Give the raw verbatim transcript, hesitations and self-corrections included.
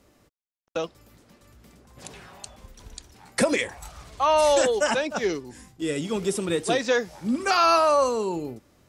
So. Come here. Oh, thank you. Yeah, you gonna get some of that too. Laser. No.